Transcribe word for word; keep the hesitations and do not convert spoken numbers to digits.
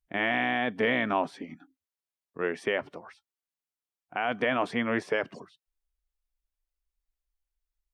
Adenosine receptors. Adenosine receptors.